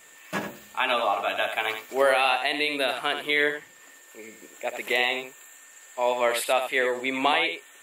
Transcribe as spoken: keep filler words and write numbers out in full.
I know a lot about duck hunting. We're uh, ending the hunt here. We got the gang, all of our stuff here. We might